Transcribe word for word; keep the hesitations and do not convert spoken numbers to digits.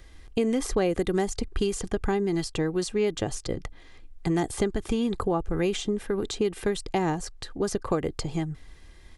In this way, the domestic peace of the Prime Minister was readjusted, and that sympathy and cooperation for which he had first asked was accorded to him.